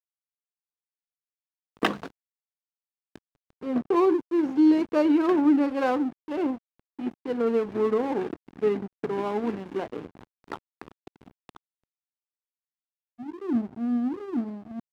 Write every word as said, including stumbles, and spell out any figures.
Entonces le cayó una gran pez y se lo devoró dentro aún en la arena. Mm-hmm.